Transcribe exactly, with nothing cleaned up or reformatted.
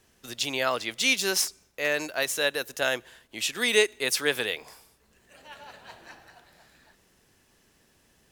the genealogy of Jesus, and I said at the time, you should read it, it's riveting.